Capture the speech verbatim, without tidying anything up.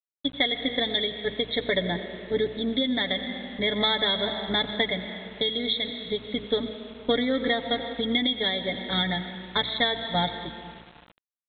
ചലച്ചിത്രങ്ങളിൽ പ്രത്യക്ഷപ്പെടുന്ന ഒരു ഇന്ത്യൻ നടൻ, നിർമ്മാതാവ്, നർത്തകൻ, ടെലിവിഷൻ വ്യക്തിത്വം, കൊറിയോഗ്രാഫർ, പിന്നണി ഗായകൻ ആണ് അർഷാദ് വാർസി.